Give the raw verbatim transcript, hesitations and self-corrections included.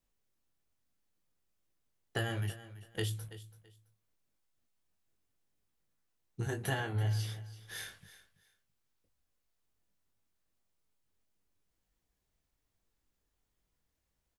تمام ماشي. قشطة. تمام ماشي.